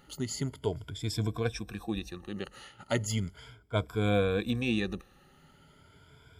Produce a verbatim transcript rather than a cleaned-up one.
симптом. То есть, если вы к врачу приходите, например, один, как э, имея